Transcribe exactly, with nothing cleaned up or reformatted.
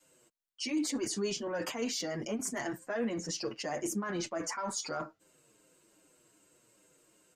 Due to its regional location, internet and phone infrastructure is managed by Telstra.